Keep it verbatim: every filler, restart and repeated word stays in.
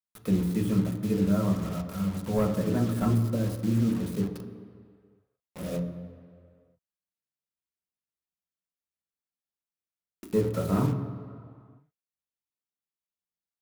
شفت السيزون الأخير ده ولا؟ هو تقريبا خمسة سيزون أو ستة. ستة صح؟